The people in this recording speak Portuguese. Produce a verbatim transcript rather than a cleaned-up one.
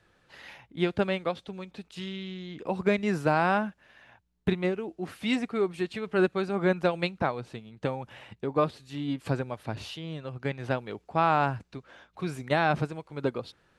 E eu também gosto muito de organizar primeiro o físico e o objetivo para depois organizar o mental, assim. Então, eu gosto de fazer uma faxina, organizar o meu quarto, cozinhar, fazer uma comida gostosa.